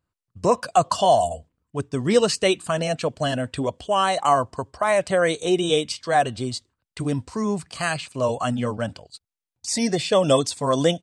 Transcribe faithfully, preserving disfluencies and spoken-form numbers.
Book a call with the Real Estate Financial Planner to apply our proprietary eighty-eight strategies to improve cash flow on your rentals. See the show notes for a link